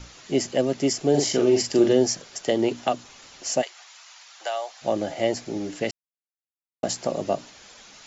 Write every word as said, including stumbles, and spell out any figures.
Its advertisement showing students standing upside down on their hands will refresh. Much talk about.